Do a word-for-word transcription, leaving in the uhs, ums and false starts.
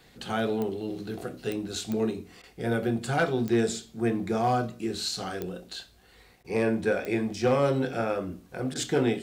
Title a little different thing this morning, and I've entitled this "When God is Silent." And uh, in John, um, I'm just going to